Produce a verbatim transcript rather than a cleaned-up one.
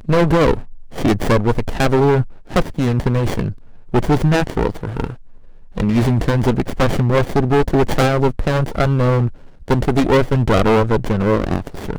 "No go," she had said with a cavalier, husky intonation, which was natural to her, and using turns of expression more suitable to a child of parents unknown than to the orphan daughter of a general officer.